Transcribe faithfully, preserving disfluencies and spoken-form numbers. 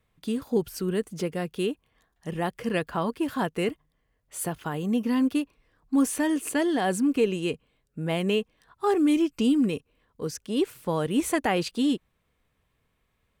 کی خوبصورت جگہ کے رکھ رکھاؤ کی خاطر صفائی نگران کے مسلسل عزم کے لیے میں نے اور میری ٹیم نے اس کی فوری ستائش کی۔